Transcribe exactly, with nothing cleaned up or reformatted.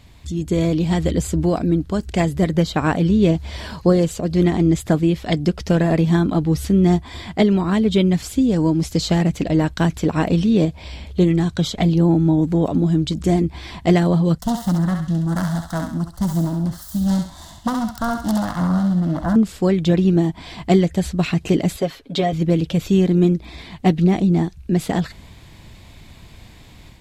جديدة لهذا الأسبوع من بودكاست دردشة عائلية، ويسعدنا أن نستضيف الدكتورة ريهام أبو سنة المعالجة النفسية ومستشارة العلاقات العائلية لنناقش اليوم موضوع مهم جدا، ألا وهو كيف نربي مراهقة متزنة نفسيا لا ينقاد إلى عوامل العنف والجريمة التي أصبحت للأسف جاذبة لكثير من أبنائنا. مساء الخير.